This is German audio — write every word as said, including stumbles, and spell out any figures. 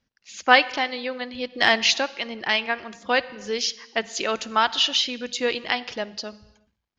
Zwei kleine Jungen hielten einen Stock in den Eingang und freuten sich, als die automatische Schiebetür ihn einklemmte.